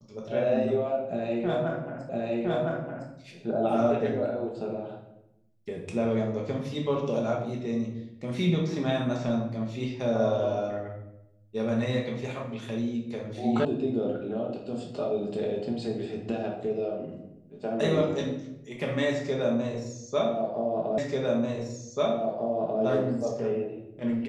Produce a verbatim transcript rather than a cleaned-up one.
بترعب منه. ايوه ايوه ايوه. الالعاب دي اه كانت حلوه قوي بصراحه. كانت لعبة جامدة. وكان في برضه ألعاب إيه تاني؟ كان في بيبسي مان مثلا، كان فيه آه، اه يابانية، كان في حرب الخليج، كان في. وكان تيجر اللي هو انت بتفضل ت- تمسك في الذهب كده، أيوة بتعمل. ال- كان ماس كده، ماس صح؟ اه اه اه كده ماس صح؟ اه اه ايوه دايموندز بالظبط كده. هي دي. كان